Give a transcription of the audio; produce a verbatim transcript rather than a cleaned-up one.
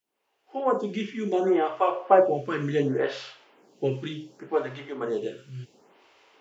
Who want to give you money, ah, five point five million U S for free? People that give you money like that.